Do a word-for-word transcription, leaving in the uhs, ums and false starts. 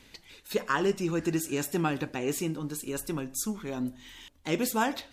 Für alle, die heute das erste Mal dabei sind und das erste Mal zuhören. Eibiswald,